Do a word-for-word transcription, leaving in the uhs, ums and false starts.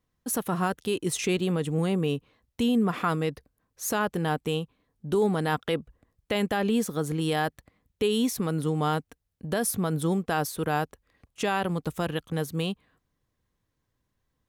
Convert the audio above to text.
صفحات کے اس شعری مجموعے میں تین محامد، سات نعتیں، دو مناقب، تینتالیس غزلیات، تئیس منظومات، دس منظوم تاثرات، چار متفرق نظمیں